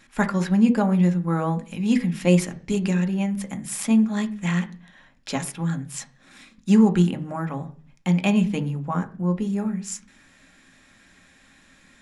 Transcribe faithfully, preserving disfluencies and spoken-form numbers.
Freckles, when you go into the world, if you can face a big audience and sing like that just once, you will be immortal, and anything you want will be yours.